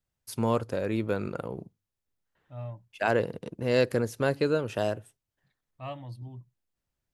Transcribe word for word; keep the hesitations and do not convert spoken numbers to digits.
سمار تقريبا، او اه. مش عارف. هي كان اسمها كده، مش عارف. اه مظبوط.